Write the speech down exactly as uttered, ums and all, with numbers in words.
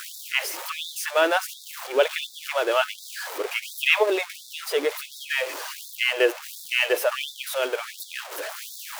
esta semana, igual que la última temática, porque creemos en la importancia que esto en el, en el desarrollo personal de los estudiantes.